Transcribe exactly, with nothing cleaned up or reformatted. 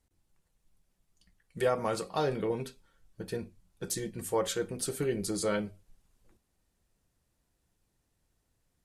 Wir haben also allen Grund, mit den erzielten Fortschritten zufrieden zu sein.